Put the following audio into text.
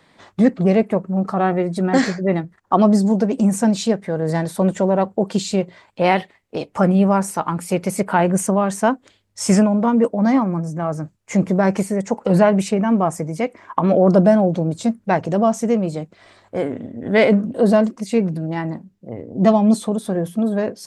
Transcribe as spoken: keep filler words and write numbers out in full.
Diyor ki gerek yok, bunun karar verici merkezi benim. Ama biz burada bir insan işi yapıyoruz. Yani sonuç olarak o kişi eğer e, paniği varsa, anksiyetesi, kaygısı varsa sizin ondan bir onay almanız lazım. Çünkü belki size çok özel bir şeyden bahsedecek ama orada ben olduğum için belki de bahsedemeyecek. E, ve özellikle şey dedim yani e, devamlı soru soruyorsunuz ve